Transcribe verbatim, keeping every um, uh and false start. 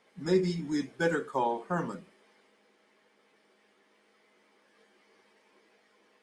Maybe we'd better call Herman.